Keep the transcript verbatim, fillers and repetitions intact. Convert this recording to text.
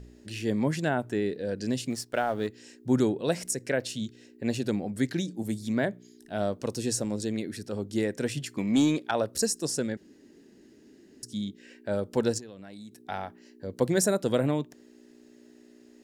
že možná ty dnešní zprávy budou lehce kratší, než je tomu obvyklý, uvidíme, protože samozřejmě už se toho děje trošičku míň, ale přesto se mi podařilo najít a pojďme se na to vrhnout.